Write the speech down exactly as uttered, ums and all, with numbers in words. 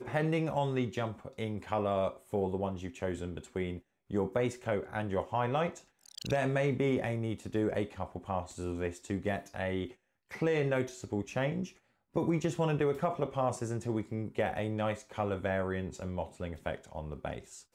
Depending on the jump in color for the ones you've chosen between your base coat and your highlight, there may be a need to do a couple passes of this to get a clear noticeable change, but we just want to do a couple of passes until we can get a nice color variance and mottling effect on the base.